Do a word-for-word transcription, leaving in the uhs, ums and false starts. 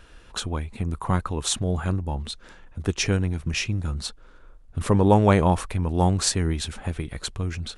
Away came the crackle of small hand bombs and the churning of machine guns, and from a long way off came a long series of heavy explosions.